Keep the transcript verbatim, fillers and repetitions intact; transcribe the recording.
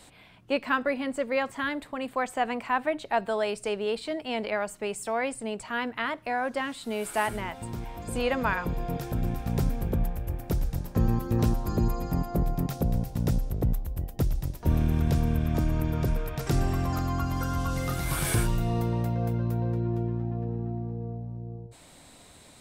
Get comprehensive real-time twenty-four seven coverage of the latest aviation and aerospace stories anytime at aero dash news dot net. See you tomorrow.